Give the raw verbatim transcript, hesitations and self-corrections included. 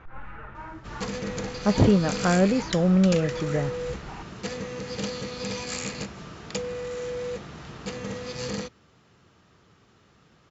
афина а алиса умнее тебя